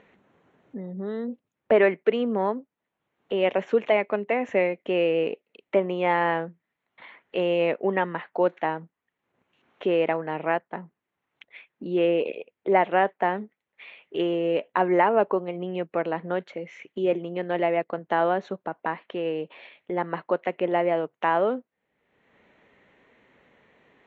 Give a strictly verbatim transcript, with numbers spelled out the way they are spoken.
Ujú. Pero el primo, eh, resulta y acontece que tenía eh, una mascota que era una rata. Y eh, la rata eh, hablaba con el niño por las noches y el niño no le había contado a sus papás que la mascota que él había adoptado